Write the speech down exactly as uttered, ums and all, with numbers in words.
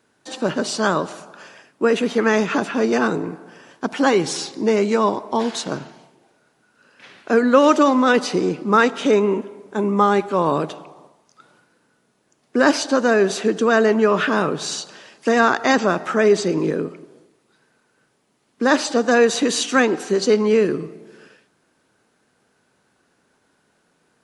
For herself, where she may have her young, a place near your altar. O Lord Almighty, my King and my God, blessed are those who dwell in your house. They are ever praising you. Blessed are those whose strength is in you.